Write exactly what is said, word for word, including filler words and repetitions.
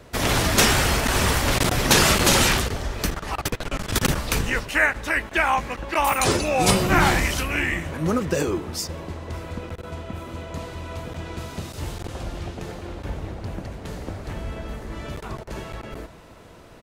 You can't take down the god of war that easily! I'm one of those.